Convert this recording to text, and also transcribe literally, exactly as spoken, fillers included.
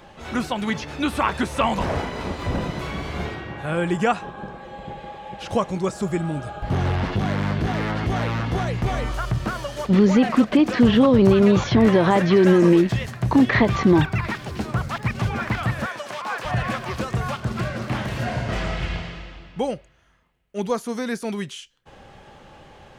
Le sandwich ne sera que cendre. Euh, les gars, je crois qu'on doit sauver le monde. Vous écoutez toujours une émission de radio nommée Concrètement. Bon, on doit sauver les sandwichs.